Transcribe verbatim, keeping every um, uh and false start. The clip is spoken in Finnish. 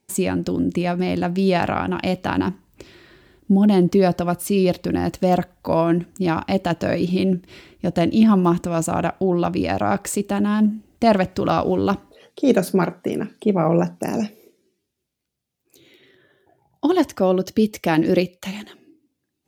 asiantuntija meillä vieraana etänä. Monen työt ovat siirtyneet verkkoon ja etätöihin, joten ihan mahtavaa saada Ulla vieraaksi tänään. Tervetuloa Ulla. Kiitos Marttiina, kiva olla täällä. Oletko ollut pitkään yrittäjänä?